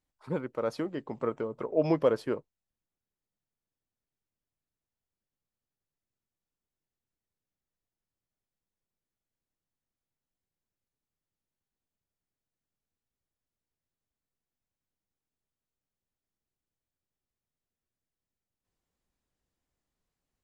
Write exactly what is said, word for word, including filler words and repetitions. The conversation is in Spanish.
una reparación que comprarte otro, o muy parecido.